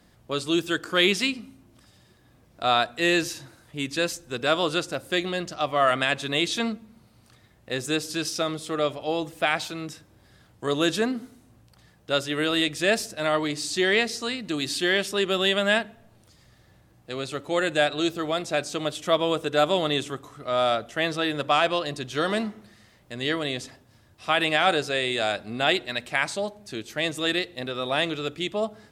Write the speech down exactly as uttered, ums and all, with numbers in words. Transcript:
Was Luther crazy? Uh, is he just, the devil just a figment of our imagination? Is this just some sort of old-fashioned religion? Does he really exist? And are we seriously, do we seriously believe in that? It was recorded that Luther once had so much trouble with the devil when he was rec- uh, translating the Bible into German in the year when he was hiding out as a uh, knight in a castle to translate it into the language of the people,